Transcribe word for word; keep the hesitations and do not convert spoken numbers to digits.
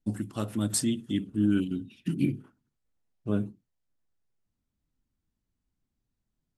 plus pragmatiques et plus, ouais.